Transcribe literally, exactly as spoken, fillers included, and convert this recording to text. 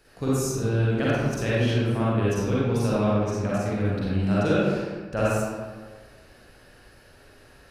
Kurz, äh, ganz kurz zur Endstelle fahren, wieder zurück, musste aber ein bisschen Gas geben, wenn ich einen Termin hatte. Das